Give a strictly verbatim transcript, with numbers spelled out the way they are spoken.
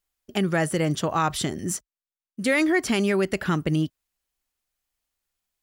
and residential options. During her tenure with the company,